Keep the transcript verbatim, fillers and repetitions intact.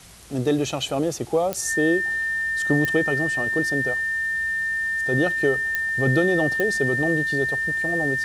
Un D L de charge fermier, c'est quoi? C'est ce que vous trouvez par exemple sur un call center. C'est-à-dire que votre donnée d'entrée, c'est votre nombre d'utilisateurs concurrents dans votre